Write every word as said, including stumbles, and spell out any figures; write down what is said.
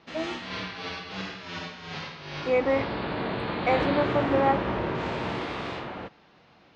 Tiene, es una enfermedad